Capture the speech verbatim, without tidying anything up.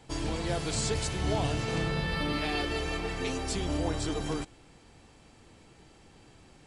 When you have the sixty-one, he had eighteen points in the first.